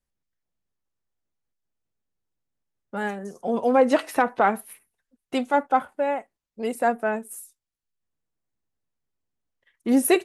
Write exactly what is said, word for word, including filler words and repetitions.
Ouais, on, on va dire que ça passe. T'es pas parfait, mais ça passe. Je sais que